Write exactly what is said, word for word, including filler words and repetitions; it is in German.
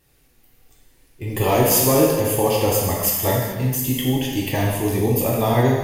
In Greifswald erforscht das Max-Planck-Institut die Kernfusionsanlage